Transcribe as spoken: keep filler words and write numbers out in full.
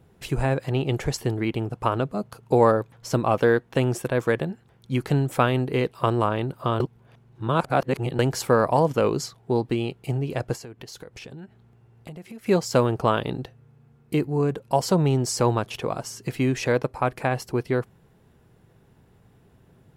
If you have any interest in reading the Pana book or some other things that I've written, you can find it online on Makadek. Links for all of those will be in the episode description. And if you feel so inclined, it would also mean so much to us if you share the podcast with your